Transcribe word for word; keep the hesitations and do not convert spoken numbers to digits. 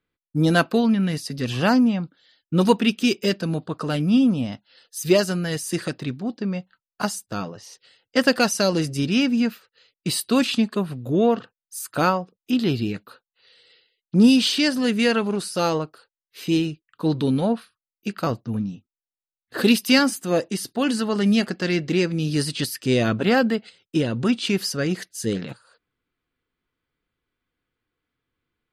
не наполненные содержанием, но вопреки этому поклонение, связанное с их атрибутами, осталось. Это касалось деревьев, источников, гор, скал или рек. Не исчезла вера в русалок, фей, колдунов и колдуней. Христианство использовало некоторые древние языческие обряды и обычаи в своих целях.